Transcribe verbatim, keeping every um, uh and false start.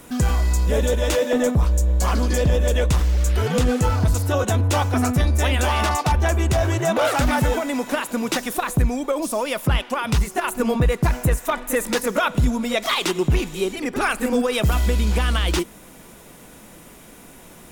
De de de de de de kwa, manu de de de de kwa. As I still them talk as I think think but every day we dem as I go funny mu class mu check it fast mu ube who so here fly crime me disaster mu me the tactics factors me to rap you me a guide no beef yeah me plans them way rap made in Ghana.